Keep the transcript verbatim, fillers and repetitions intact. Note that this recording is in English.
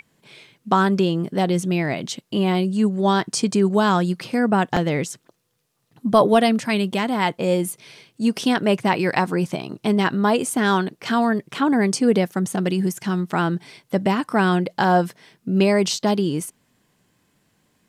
bonding that is marriage, and you want to do well, you care about others. But what I'm trying to get at is you can't make that your everything. And that might sound counter, counterintuitive from somebody who's come from the background of marriage studies.